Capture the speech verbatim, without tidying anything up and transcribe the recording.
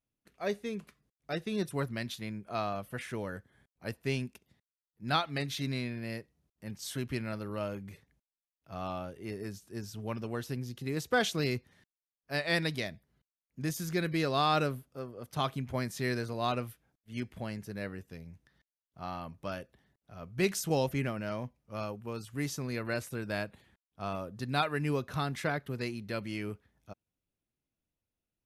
I think I think it's worth mentioning uh, for sure. I think not mentioning it and sweeping it under the rug uh, is is one of the worst things you can do, especially. And again, this is going to be a lot of, of, of talking points here. There's a lot of viewpoints and everything. Um, but uh, Big Swole, if you don't know, uh, was recently a wrestler that uh, did not renew a contract with A E W. Uh,